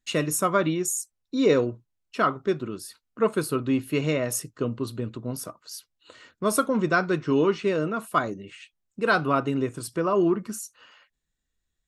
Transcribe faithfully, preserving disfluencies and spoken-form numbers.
Shelly Savariz e eu, Thiago Pedruzzi, professor do I F R S Campus Bento Gonçalves. Nossa convidada de hoje é Ana Feidrich, graduada em Letras pela U R G S,